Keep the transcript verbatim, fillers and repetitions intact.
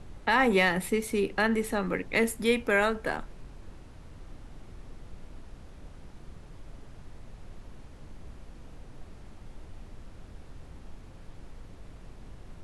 Ah, ya, sí, sí, Andy Samberg. Es Jay Peralta.